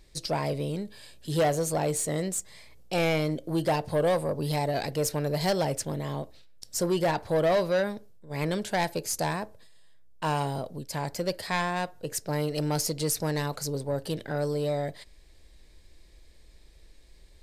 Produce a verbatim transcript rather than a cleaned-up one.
driving. He has his license, and we got pulled over. We had a, I guess one of the headlights went out. So we got pulled over, random traffic stop. Uh, we talked to the cop, explained it must have just went out because it was working earlier.